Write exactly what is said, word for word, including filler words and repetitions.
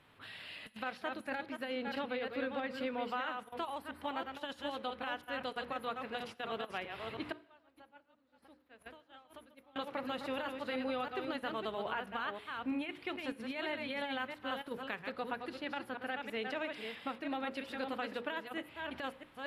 Z warsztatu terapii zajęciowej, o którym była dzisiaj mowa, sto osób ponad przeszło do pracy, do zakładu aktywności zawodowej. I to uważam za bardzo duży sukces. To, że osoby z niepełnosprawnością raz podejmują aktywność zawodową, a dwa nie tkwią przez wiele, wiele lat w placówkach, tylko faktycznie warsztat terapii zajęciowej ma w tym momencie przygotować do pracy i to